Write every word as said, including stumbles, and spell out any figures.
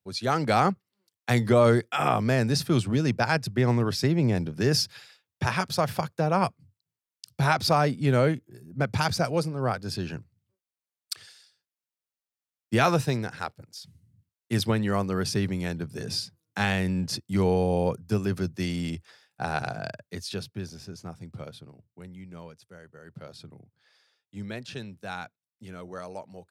was younger and go, oh man, this feels really bad to be on the receiving end of this. Perhaps I fucked that up. Perhaps I, you know, perhaps that wasn't the right decision. The other thing that happens is when you're on the receiving end of this and you're delivered the, uh, it's just business, it's nothing personal, when you know it's very, very personal. You mentioned that, you know, we're a lot more